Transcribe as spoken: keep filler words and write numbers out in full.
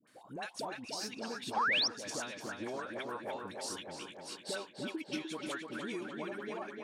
That's why these sleep are designed for your ever-evolving sleep needs. So you can use what's working for you whenever you like.